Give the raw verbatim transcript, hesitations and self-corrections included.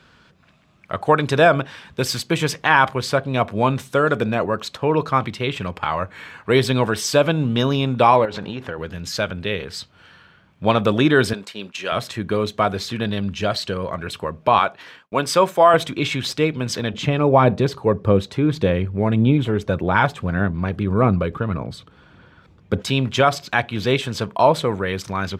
According to them, the suspicious app was sucking up one-third of the network's total computational power, raising over seven million dollars in Ether within seven days. One of the leaders in Team Just, who goes by the pseudonym Justo underscore bot, went so far as to issue statements in a channel-wide Discord post Tuesday, warning users that last winter might be run by criminals. But Team Just's accusations have also raised lines of